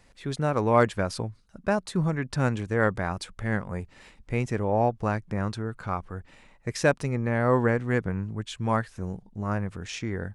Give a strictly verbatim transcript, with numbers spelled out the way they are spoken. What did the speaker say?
She was not a large vessel, about two hundred tons or thereabouts apparently, painted all black down to her copper, excepting a narrow red ribbon which marked the line of her sheer.